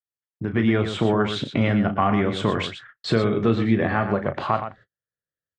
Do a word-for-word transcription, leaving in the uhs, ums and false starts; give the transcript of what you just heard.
the video source and the audio source. So those of you that have like a pod